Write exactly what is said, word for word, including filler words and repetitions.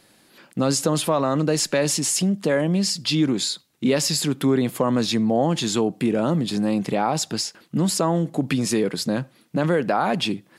Nós estamos falando da espécie Syntermes gyrus. E essa estrutura em formas de montes ou pirâmides, né, entre aspas, não são cupinzeiros, né? Na verdade,